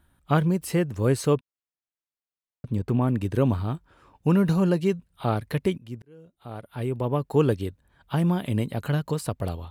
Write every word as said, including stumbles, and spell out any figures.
ᱟᱨᱢᱤᱫᱥᱮᱫ voice of ᱧᱩᱛᱩᱢᱟᱱ ᱜᱤᱫᱽᱨᱟᱹ ᱢᱟᱦᱟ ᱩᱱᱩᱰᱷᱟᱹᱣ ᱞᱟᱹᱜᱤᱫ ᱟᱨ ᱠᱟᱹᱴᱤᱡ ᱜᱤᱫᱽᱨᱟᱹ ᱟᱨ ᱟᱭᱳᱼᱵᱟᱵᱟ ᱠᱚ ᱞᱟᱹᱜᱤᱫ ᱟᱭᱢᱟ ᱮᱱᱮᱡ ᱟᱠᱷᱲᱟ ᱠᱚ ᱥᱟᱯᱲᱟᱣᱼᱟ ᱾